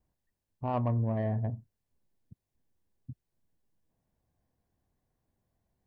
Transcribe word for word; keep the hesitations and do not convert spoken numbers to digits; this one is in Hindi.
हाँ मंगवाया है।